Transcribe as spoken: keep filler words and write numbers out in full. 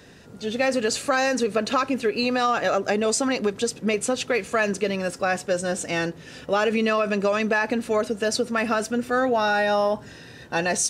You guys are just friends. We've been talking through email. I, I know so many, we've just made such great friends getting in this glass business, and a lot of you know I've been going back and forth with this with my husband for a while, and I